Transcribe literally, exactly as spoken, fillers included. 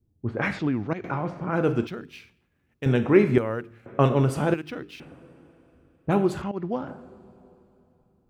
was actually right outside of the church, in the graveyard on, on the side of the church. That was how it was.